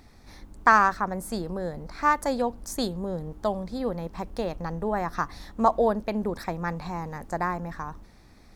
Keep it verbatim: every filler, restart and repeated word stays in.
ตาค่ะมัน สี่หมื่น ถ้าจะยก สี่หมื่น ตรงที่อยู่ในแพ็กเกจนั้นด้วยอะค่ะมาโอนเป็นดูดไขมันแทนน่ะจะได้ไหมคะ